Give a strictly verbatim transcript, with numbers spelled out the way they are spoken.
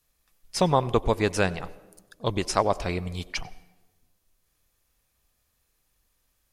Co mam do powiedzenia? Obiecała tajemniczo.